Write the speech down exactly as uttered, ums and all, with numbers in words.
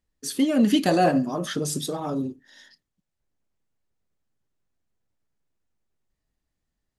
بس في يعني في كلام معرفش بس بصراحة.